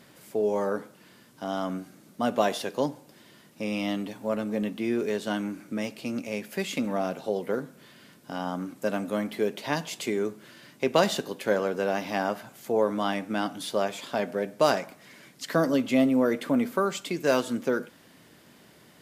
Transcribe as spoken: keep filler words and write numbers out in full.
for um, my bicycle. And what I'm going to do is I'm making a fishing rod holder um, that I'm going to attach to a bicycle trailer that I have for my mountain slash hybrid bike. It's currently January twenty-first, two thousand thirteen.